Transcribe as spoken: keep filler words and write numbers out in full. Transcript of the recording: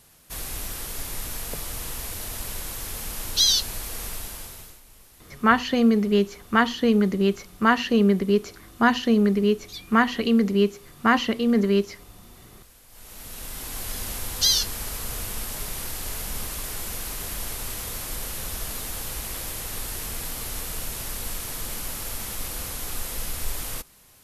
Маша и медведь, Маша и медведь, Маша и медведь, Маша и медведь, Маша и медведь, Маша и медведь.